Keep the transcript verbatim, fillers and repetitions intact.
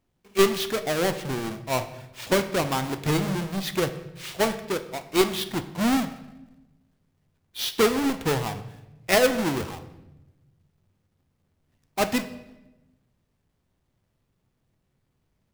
elske overfloden og frygte og mangle penge, men vi skal frygte og elske Gud. Stole på ham. Adlyde ham. Og det